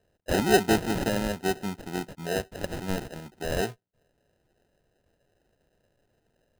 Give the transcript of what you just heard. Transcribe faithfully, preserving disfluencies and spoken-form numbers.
Are you a business owner looking to reach more customers and grow?